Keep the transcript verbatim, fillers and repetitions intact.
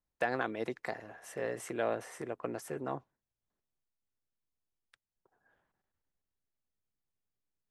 Capitán América, o sea, si lo, si lo conoces, ¿no?